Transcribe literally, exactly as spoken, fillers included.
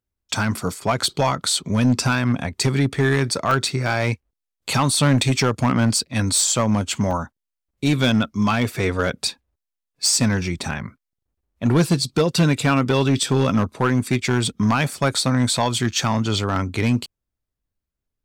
time for flex blocks, win time, activity periods, R T I, counselor and teacher appointments, and so much more. Even my favorite, synergy time. And with its built-in accountability tool and reporting features, MyFlex Learning solves your challenges around getting